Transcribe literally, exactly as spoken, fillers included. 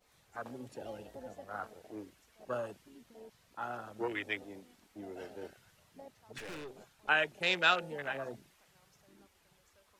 I moved to L A to become a rapper. Mm. But um, what were you thinking you were gonna do? I came out here and I got